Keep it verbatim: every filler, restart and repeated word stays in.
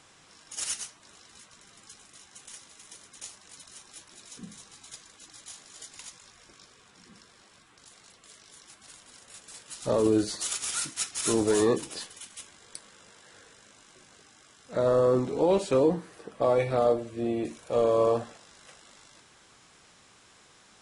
I was moving it. And also I have the uh,